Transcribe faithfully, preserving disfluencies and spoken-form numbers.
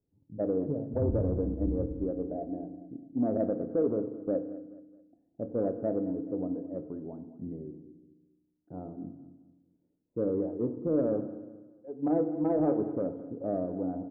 better, yeah. way better than any of the other Batman. You might have other favorites, but I feel like Kevin was the one that everyone knew. Um, so yeah, it's uh, my my heart was crushed uh, when I